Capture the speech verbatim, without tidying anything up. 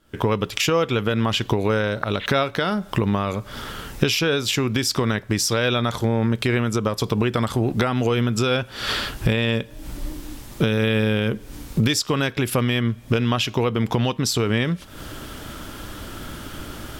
שקורה בתקשורת לבין מה שקורה על הקרקע, כלומר, יש איזשהו דיסקונקט. בישראל אנחנו מכירים את זה, בארצות הברית אנחנו גם רואים את זה. דיסקונקט לפעמים בין מה שקורה במקומות מסוימים,